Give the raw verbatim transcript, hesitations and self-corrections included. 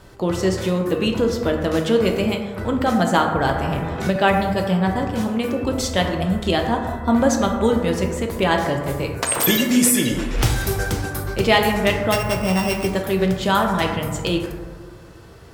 Courses जो the Beatles पर तवज्जो देते हैं उनका मजाक उड़ाते हैं। मैकार्टनी का कहना था कि हमने तो कुछ स्टडी नहीं किया था, हम बस मकबूल म्यूजिक से प्यार करते थे। B B C Italian red cross का कहना है कि तकरीबन चार माइग्रेंट्स एक